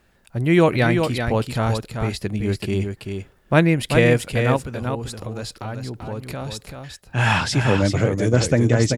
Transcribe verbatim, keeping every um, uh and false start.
a New York Yankees, New York Yankees podcast, podcast based in the based U K. In the U K. My name's Kev, My name's Kev and I'll be the host of this annual podcast. podcast. Ah, I'll see if I remember how to do this thing, guys.